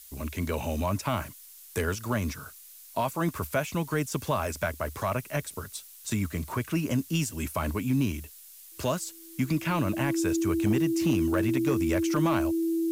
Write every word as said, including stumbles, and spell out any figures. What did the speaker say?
everyone can go home on time. There's Grainger, offering professional-grade supplies backed by product experts so you can quickly and easily find what you need. Plus, you can count on access to a committed team ready to go the extra mile